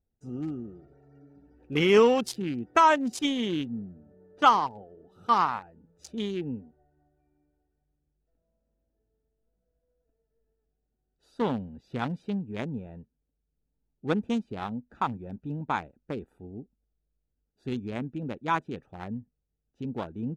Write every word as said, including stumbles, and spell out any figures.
子留取丹心照汗青。宋祥兴元年，文天祥抗元兵败被俘，随援兵的押解船经过临